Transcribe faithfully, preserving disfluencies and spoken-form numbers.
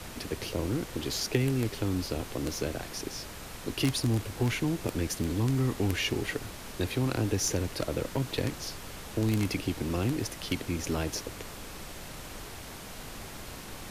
to the clone, we'll just scale your clones up on the z-axis. It keeps them all proportional, but makes them longer or shorter. Now if you want to add this setup to other objects, all you need to keep in mind is to keep these lights up.